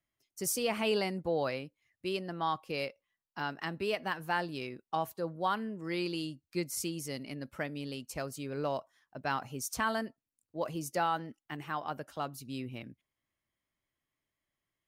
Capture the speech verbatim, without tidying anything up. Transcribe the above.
To see a Halen boy be in the market um, and be at that value after one really good season in the Premier League tells you a lot about his talent, what he's done, and how other clubs view him.